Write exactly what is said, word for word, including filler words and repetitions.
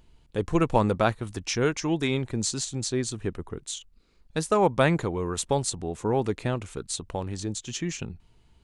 They put upon the back of the church all the inconsistencies of hypocrites, as though a banker were responsible for all the counterfeits upon his institution.